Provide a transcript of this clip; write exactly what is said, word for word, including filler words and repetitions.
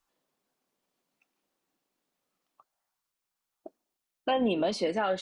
那你们学校